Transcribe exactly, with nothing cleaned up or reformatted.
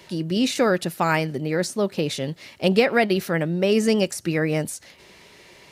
Be sure to find the nearest location and get ready for an amazing experience.